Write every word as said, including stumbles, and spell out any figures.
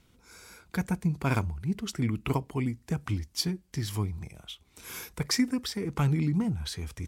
κατά την παραμονή του στη Λουτρόπολη Τεπλίτσε της Βοηνίας. Ταξίδεψε επανειλημμένα σε αυτή